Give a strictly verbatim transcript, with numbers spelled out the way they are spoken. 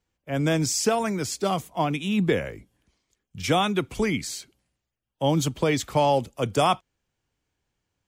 and then selling the stuff on eBay. John DePlease owns a place called Adopt.